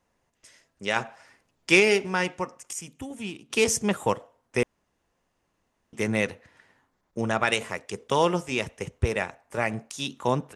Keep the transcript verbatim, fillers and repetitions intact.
¿Ya? ¿Qué más import- si tú vi- ¿qué es mejor? Te- Tener una pareja que todos los días te espera tranqui con